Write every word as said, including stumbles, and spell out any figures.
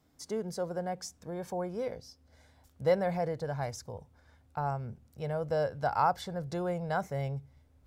students over the next three or four years. Then they're headed to the high school. Um, you know, the, the option of doing nothing